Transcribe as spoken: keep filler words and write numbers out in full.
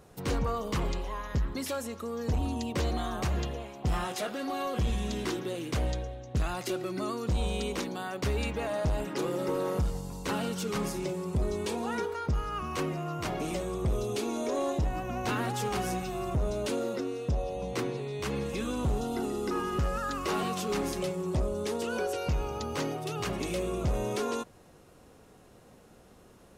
Mi so zikulibe na catch up in my baby. Catch up in my baby. Oh, I choose you. You, I choose you. You, I choose you. You.